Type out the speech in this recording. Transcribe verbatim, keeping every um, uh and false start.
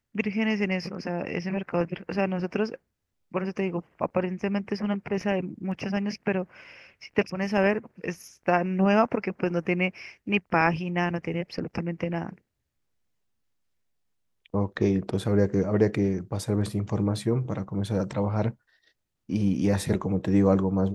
vírgenes en eso, o sea, ese mercado, es vir- o sea, nosotros, por eso te digo, aparentemente es una empresa de muchos años, pero si te pones a ver, está nueva porque pues no tiene ni página, no tiene absolutamente nada. Ok, entonces habría que, habría que pasarme esta información para comenzar a trabajar y, y hacer, como te digo, algo más